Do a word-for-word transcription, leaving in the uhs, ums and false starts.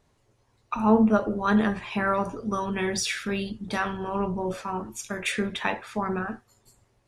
All but one of Harold Lohner's free downloadable fonts are TrueType format.